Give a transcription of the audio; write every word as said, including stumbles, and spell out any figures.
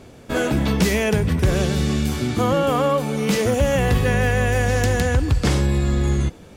Gyerekten, oh yeah.